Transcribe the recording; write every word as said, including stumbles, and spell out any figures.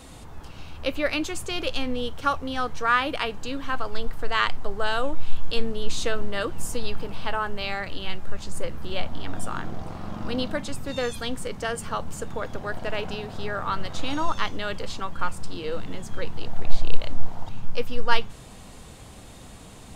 If you're interested in the kelp meal dried, I do have a link for that below in the show notes, so you can head on there and purchase it via Amazon. When you purchase through those links, it does help support the work that I do here on the channel at no additional cost to you and is greatly appreciated. If you like